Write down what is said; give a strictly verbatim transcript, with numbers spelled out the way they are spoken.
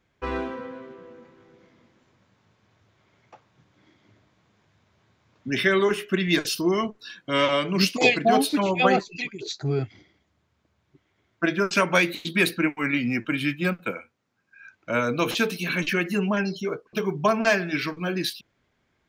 Михаил Львович, приветствую. Ну что, придется обойтись, придется обойтись без прямой линии президента. Но все-таки я хочу один маленький, такой банальный журналистский